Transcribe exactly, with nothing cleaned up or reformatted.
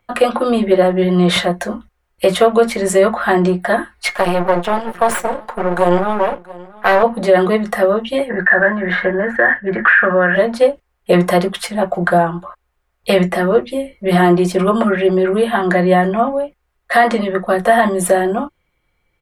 nk'enkumi ibiri abiri n'eshatu ekyogwekiriza y'okuhandiika kikaheebwa John Foster kuruga Norway ahabw'okugira ngu ebitabo bye bikaba nibishemeza birikushoborera gye ebitarikukira kugambwa. Ebitabo bye bihandiikirwe mu rurimi rw'ihanga rya Norway kandi nibikwata aha mizaano